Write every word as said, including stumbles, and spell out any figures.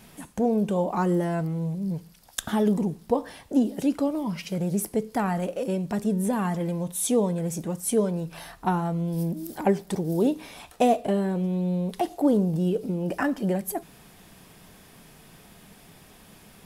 appunto al, al gruppo di riconoscere, rispettare e empatizzare le emozioni e le situazioni um, altrui e, um, e quindi um, anche grazie a